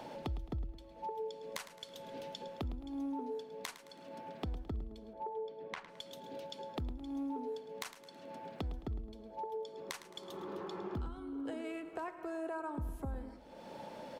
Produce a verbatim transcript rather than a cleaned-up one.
I'm laid back, but I don't front.